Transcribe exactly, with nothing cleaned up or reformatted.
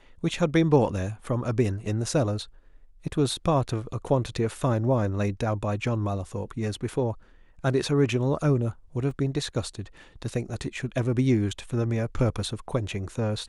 which had been brought there from a bin in the cellars. It was part of a quantity of fine wine laid down by John Mallathorpe years before, and its original owner would have been disgusted to think that it should ever be used for the mere purpose of quenching thirst.